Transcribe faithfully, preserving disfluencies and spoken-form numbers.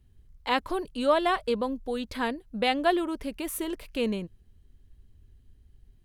এখন ইওলা এবং পৈঠান বেঙ্গালুরু থেকে সিল্ক কেনেন।